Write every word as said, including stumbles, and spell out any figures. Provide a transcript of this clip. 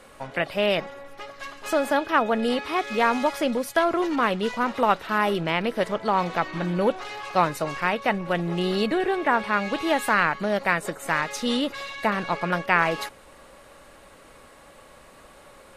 ของประเทศส่วนเสริมข่าววันนี้แพทย์ย้ำวัคซีนบูสเตอร์รุ่นใหม่มีความปลอดภัยแม้ไม่เคยทดลองกับมนุษย์ก่อนส่งท้ายกันวันนี้ด้วยเรื่องราวทางวิทยาศาสตร์เมื่อการศึกษาชี้การออกกำลังกาย